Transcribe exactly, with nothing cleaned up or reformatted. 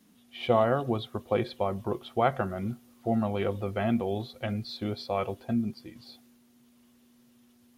Shire was replaced by Brooks Wackerman, formerly of the Vandals and Suicidal Tendencies.